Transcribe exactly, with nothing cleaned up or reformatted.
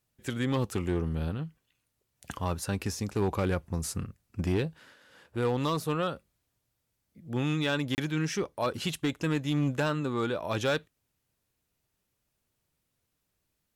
getirdiğimi hatırlıyorum yani. Abi sen kesinlikle vokal yapmalısın diye. Ve ondan sonra bunun yani geri dönüşü hiç beklemediğimden de böyle acayip